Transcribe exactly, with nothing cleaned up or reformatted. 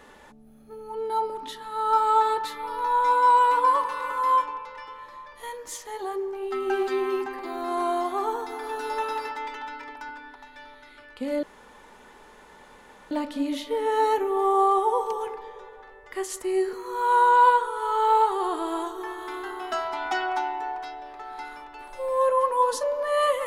La quisieron castigar por unos